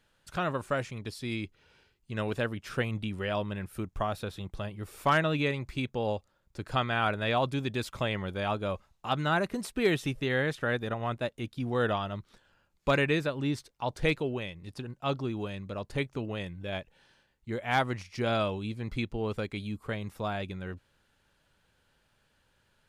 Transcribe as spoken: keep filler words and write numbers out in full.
It's kind of refreshing to see, you know, with every train derailment in food processing plant, you're finally getting people to come out, and they all do the disclaimer. They all go, I'm not a conspiracy theorist, right? They don't want that icky word on them. But it is at least, I'll take a win. It's an ugly win, but I'll take the win that your average Joe, even people with like a Ukraine flag in their